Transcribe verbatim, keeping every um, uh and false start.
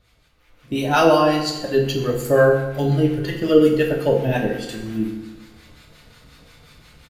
The Allies tended to refer only particularly difficult matters to Wu.